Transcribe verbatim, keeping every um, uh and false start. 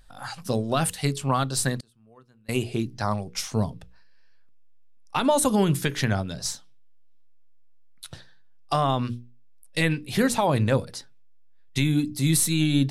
the left hates Ron DeSantis more than they hate Donald Trump. I'm also going fiction on this. Um, and here's how I know it. Do you, do you see